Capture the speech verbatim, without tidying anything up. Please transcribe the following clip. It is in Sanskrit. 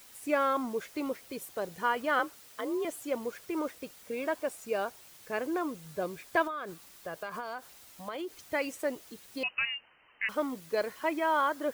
अस्यां मुष्टिमुष्टिस्पर्धायाम् अन्यस्य मुष्टिमुष्टिक्रीडकस्य कर्णं दंष्टवान्। ततः मैक् टैसन् इत्येतम् अहं गर्हया दृष्टवान्।